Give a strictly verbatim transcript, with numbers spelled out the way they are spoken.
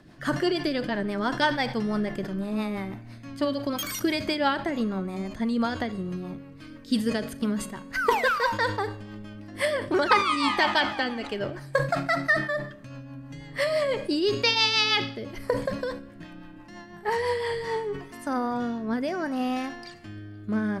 隠れてるからね分かんないと思うんだけどね、ちょうどこの隠れてるあたりのね谷間あたりにね傷がつきましたマジ痛かったんだけど痛てーってそうまあでもねまあ